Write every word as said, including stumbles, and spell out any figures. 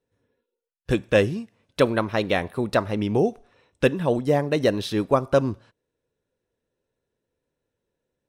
Thực tế, trong năm hai nghìn không trăm hai mươi mốt, tỉnh Hậu Giang đã dành sự quan tâm